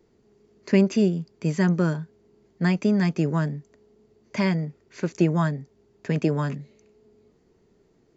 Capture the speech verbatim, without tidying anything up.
twenty December nineteen ninety one ten fifty one twenty one